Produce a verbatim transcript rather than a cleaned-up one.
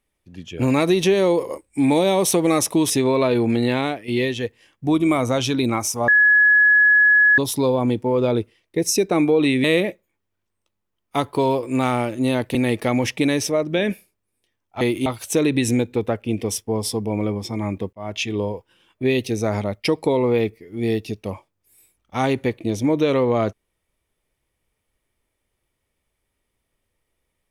dý džej? No na dý džejov, moja osobná skúsenosť, volajú mňa, je, že buď ma zažili na svadbe, doslova mi povedali, keď ste tam boli vy, ako na nejakej inej kamoškinej svadbe, a chceli by sme to takýmto spôsobom, lebo sa nám to páčilo, viete zahrať čokoľvek, viete to aj pekne zmoderovať.